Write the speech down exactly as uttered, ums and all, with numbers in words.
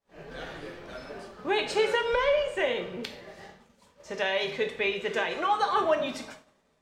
which is amazing. Today could be the day. Not that I want you to